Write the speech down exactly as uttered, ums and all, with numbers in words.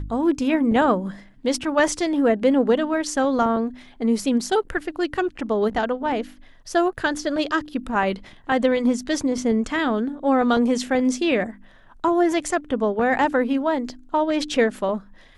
Oh dear, no. Mister Weston, who had been a widower so long, and who seemed so perfectly comfortable without a wife, so constantly occupied, either in his business in town or among his friends here, always acceptable wherever he went, always cheerful.